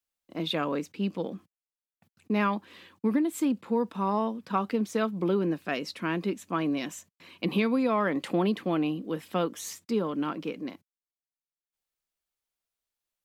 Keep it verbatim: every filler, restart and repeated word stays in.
as Yahweh's people. Now, we're going to see poor Paul talk himself blue in the face trying to explain this. And here we are in twenty twenty with folks still not getting it.